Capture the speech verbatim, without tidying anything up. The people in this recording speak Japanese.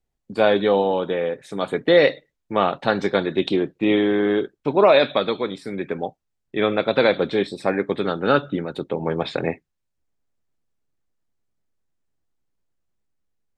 材料で済ませて、まあ短時間でできるっていうところはやっぱどこに住んでても、いろんな方がやっぱ重視されることなんだなって今ちょっと思いましたね。